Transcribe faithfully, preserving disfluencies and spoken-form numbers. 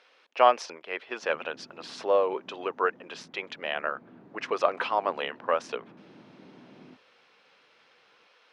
Johnson gave his evidence in a slow, deliberate, and distinct manner, which was uncommonly impressive.